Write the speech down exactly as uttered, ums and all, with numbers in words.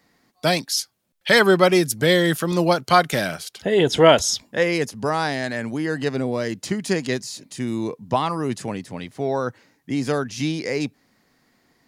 Thanks. Hey, everybody, it's Barry from the What Podcast. Hey, it's Russ. Hey, it's Brian, and we are giving away two tickets to Bonnaroo twenty twenty-four. These are G A